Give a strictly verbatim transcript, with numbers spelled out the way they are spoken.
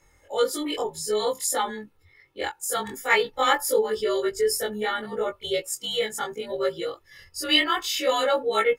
Also, we observed some, yeah, some file paths over here, which is some yano dot t x t and something over here. So we are not sure of what it